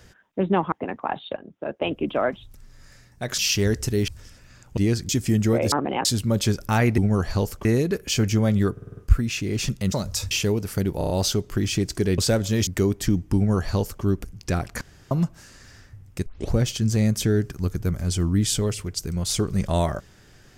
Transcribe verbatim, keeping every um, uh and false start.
there's no harm in a question. So thank you, George. Share today's ideas. If you enjoyed this as much as I did, Boomer Health did, show Joanne your appreciation and excellent. Share with a friend who also appreciates good ideas. Savage Nation, go to boomer health group dot com. Get questions answered. Look at them as a resource, which they most certainly are.